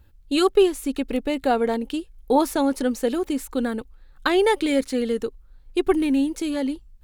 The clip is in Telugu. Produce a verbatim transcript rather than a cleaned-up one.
యుపిఎస్సికి ప్రిపేర్ కావడానికి ఓ సంవత్సరం సెలవు తీసుకున్నాను, అయినా క్లియర్ చెయ్యలేదు. ఇప్పుడు నేనేం చెయ్యాలి?